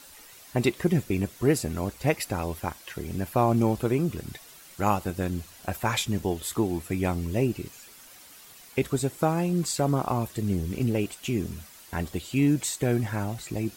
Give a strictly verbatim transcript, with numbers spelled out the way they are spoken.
and it could have been a prison or textile factory in the far north of England, rather than a fashionable school for young ladies. It was a fine summer afternoon in late June, and the huge stone house lay